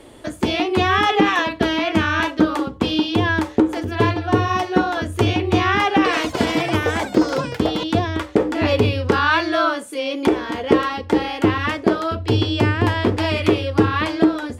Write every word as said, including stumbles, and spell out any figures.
से न्यारा करा दो पिया, ससुराल वालों से न्यारा करा दो पिया, घर वालों से न्यारा करा दो पिया, घर वालों